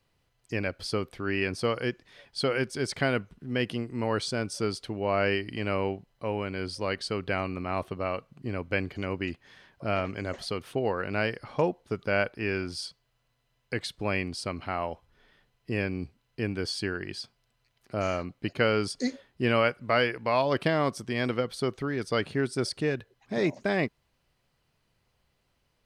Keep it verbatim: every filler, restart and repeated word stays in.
in episode three. And so it, so it's, it's kind of making more sense as to why, you know, Owen is like so down in the mouth about, you know, Ben Kenobi, um, in episode four. And I hope that that is explained somehow in, in this series. Um, because, you know, at, by, by all accounts, at the end of episode three, it's like, here's this kid. Hey, thanks.